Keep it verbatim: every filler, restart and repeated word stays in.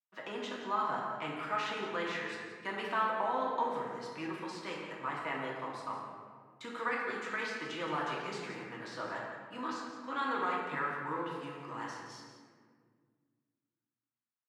of ancient lava and crushing glaciers can be found all over this beautiful state that my family calls home. To correctly trace the geologic history of Minnesota, you must put on the right pair of worldview glasses.